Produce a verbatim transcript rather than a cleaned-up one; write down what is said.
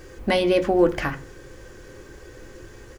ไม่ได้พูดค่ะ